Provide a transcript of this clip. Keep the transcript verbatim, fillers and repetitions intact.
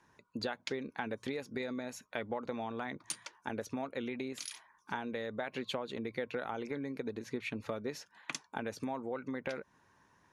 jack pin and a three S B M S. I bought them online, and a small L E Ds and a battery charge indicator. I'll give link in the description for this, and a small voltmeter